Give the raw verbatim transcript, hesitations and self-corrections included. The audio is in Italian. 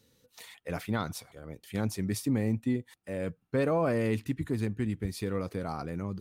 e la finanza, chiaramente, finanza e investimenti, eh, però è il tipico esempio di pensiero laterale, no?